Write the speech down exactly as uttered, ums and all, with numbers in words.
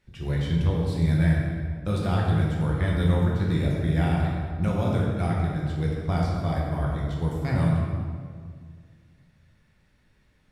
Situation told C N N those documents were handed over to the F B I. No other documents with classified markings were found.